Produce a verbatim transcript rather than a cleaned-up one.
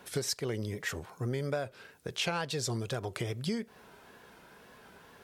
fiscally neutral. Remember, the charges on the double cab ute